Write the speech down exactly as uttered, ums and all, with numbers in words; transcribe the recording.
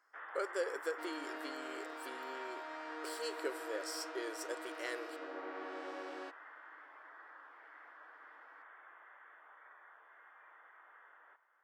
But the the the the, the peak of this is at the end.